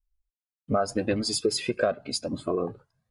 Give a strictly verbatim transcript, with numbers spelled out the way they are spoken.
Mas devemos especificar do que estamos falando.